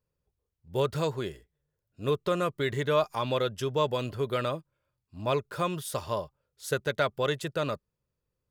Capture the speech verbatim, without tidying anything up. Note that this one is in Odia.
ବୋଧହୁଏ, ନୂତନ ପିଢ଼ିର ଆମର ଯୁବବନ୍ଧୁଗଣ ମଲ୍‌ଖମ୍ବ୍ ସହ ସେତେଟା ପରିଚିତ ନ ।